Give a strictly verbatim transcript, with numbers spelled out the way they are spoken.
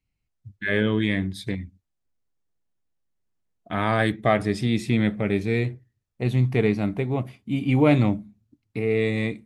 Me ha ido bien, sí. Ay, parce, sí, sí, me parece eso interesante. güey. Y, y bueno, eh,